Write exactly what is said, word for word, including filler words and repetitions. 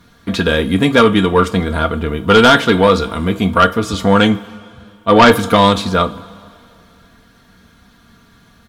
today. You think that would be the worst thing that happened to me, but it actually wasn't. I'm making breakfast this morning. My wife is gone. She's out